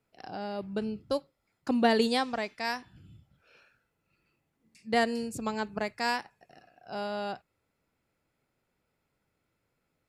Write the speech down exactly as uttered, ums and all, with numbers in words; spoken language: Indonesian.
uh, bentuk kembalinya mereka dan semangat mereka uh,